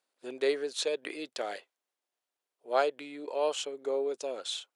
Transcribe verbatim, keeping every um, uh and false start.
Then David said to Ittai, "Why do you also go with us?